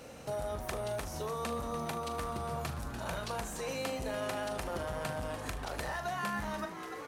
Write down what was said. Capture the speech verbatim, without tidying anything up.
So I'm a sinner, man. I'll never